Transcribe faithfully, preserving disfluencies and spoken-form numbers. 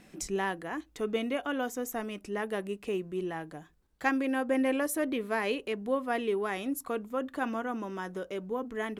lager, to bende oloso Summit Lager gi K B Lager. Kambino bende loso divai e bwo Valley Wines kod vodka moromo madho e bwo brand